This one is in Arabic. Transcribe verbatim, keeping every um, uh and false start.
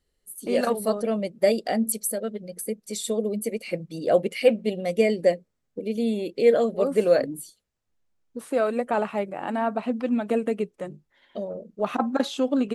ايه في اول الاخبار؟ فترة متضايقة انت بسبب انك سبتي الشغل وانت بتحبيه او بتحبي المجال ده؟ قولي لي ايه الاخبار بصي دلوقتي. بصي اقول لك على حاجه، انا بحب المجال ده جدا اه. وحابه الشغل